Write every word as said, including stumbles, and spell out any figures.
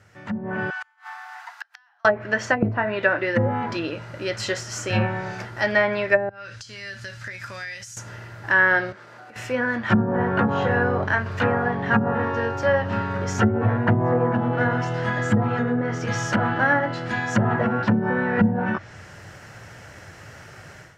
Like the second time you don't do the D, it's just a C. And then you go to the pre-chorus. Um, you're feeling hot at the show, I'm feeling hot at the tip. You say you miss me the most, I say I miss you so much. Something keeps me real.